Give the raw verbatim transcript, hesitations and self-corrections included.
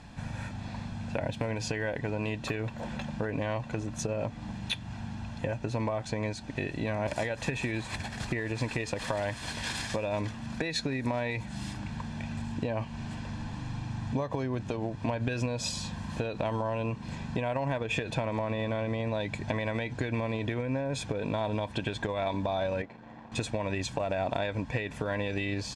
Sorry, I'm smoking a cigarette because I need to right now, because it's uh yeah, this unboxing is, you know, I, I got tissues here just in case I cry. But um basically my, you know, luckily with the my business that I'm running, you know, I don't have a shit ton of money, you know what I mean? Like, I mean, I make good money doing this, but not enough to just go out and buy like just one of these flat out. I haven't paid for any of these